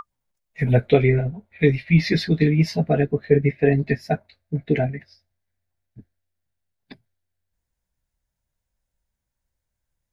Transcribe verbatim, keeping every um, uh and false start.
En la actualidad, el edificio se utiliza para acoger diferentes actos culturales.